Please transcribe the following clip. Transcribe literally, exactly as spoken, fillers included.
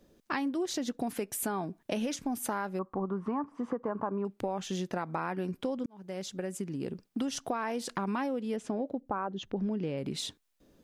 A indústria de confecção é responsável por duzentos e setenta mil postos de trabalho em todo o Nordeste brasileiro, dos quais a maioria são ocupados por mulheres.